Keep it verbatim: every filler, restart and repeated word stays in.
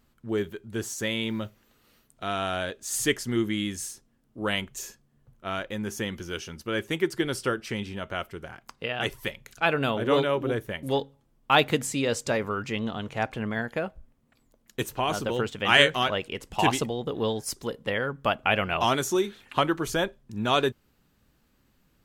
with the same uh, six movies ranked uh, in the same positions. But I think it's going to start changing up after that. Yeah. I think. I don't know. I don't we'll, know, but we'll, I think. Well, I could see us diverging on Captain America. It's possible. Uh, the first Avenger. I, on, like, it's possible be, that we'll split there, but I don't know. Honestly, one hundred percent not a